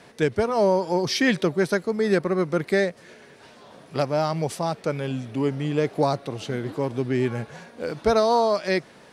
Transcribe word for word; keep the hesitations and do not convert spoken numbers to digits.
Però ho scelto questa commedia proprio perché l'avevamo fatta nel duemilaquattro, se ricordo bene, eh, però è